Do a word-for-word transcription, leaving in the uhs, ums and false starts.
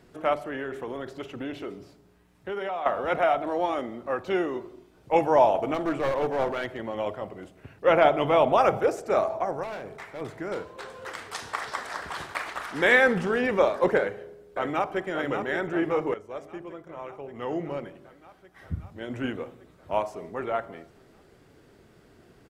The past three years for Linux distributions. Here they are. Red Hat, number one or two overall. The numbers are overall ranking among all companies. Red Hat, Novell, Monte Vista. All right, that was good. Mandriva. Okay, I'm not picking anyone. Mandriva, who has less people than Canonical, no money. Mandriva, awesome. Where's Acme?